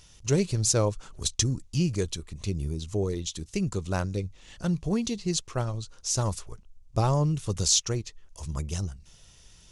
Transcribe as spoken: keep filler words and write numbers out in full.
Drake himself was too eager to continue his voyage to think of landing, and pointed his prows southward, bound for the Strait of Magellan.